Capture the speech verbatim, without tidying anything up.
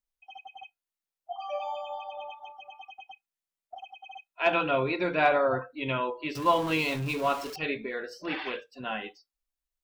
I don't know, either that or, you know, he's lonely and he wants a teddy bear to sleep with tonight.